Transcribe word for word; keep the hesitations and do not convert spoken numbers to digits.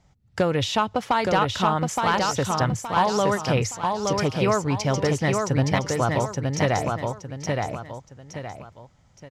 Go to shopify.com slash system, all lowercase, to take your retail business to the next level today.